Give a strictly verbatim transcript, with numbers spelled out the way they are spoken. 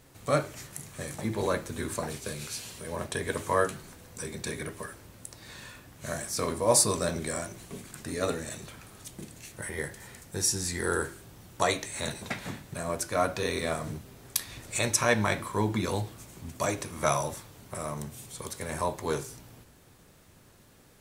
But hey, people like to do funny things. If they want to take it apart, they can take it apart. Alright, so we've also then got the other end right here. This is your bite end. Now it's got a um, antimicrobial bite valve, um, so it's going to help with